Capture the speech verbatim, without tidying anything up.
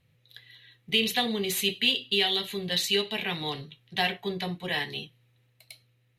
Dins del municipi hi ha la Fundació Per Ramon, d'art contemporani.